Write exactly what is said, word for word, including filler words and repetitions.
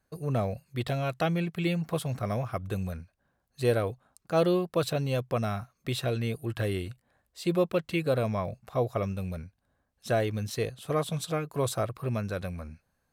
उनाव बिथाङा तामिल फिल्म फसंथानाव हाबदोंमोन, जेराव कारू पझानियप्पनआ विशालनि उल्थायै शिवप्पथीगरमआव फाव खालामदोंमोन, जाय मोनसे सरासनस्रा ग्रसार फोरमान जादोंमोन।